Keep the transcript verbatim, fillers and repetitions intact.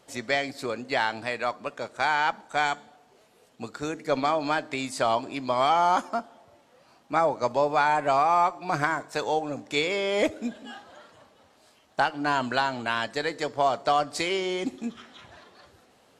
สิแบ่งสวนยางให้ดอกมันก็ครับครับเมื่อคืนก็เมามาตีสองอีหมอเมากับบวาดอกมาหักเสองน้ำเกณฑ์ตักน้ำล้างหน้าจะได้เจ้าพ่อตอนซีน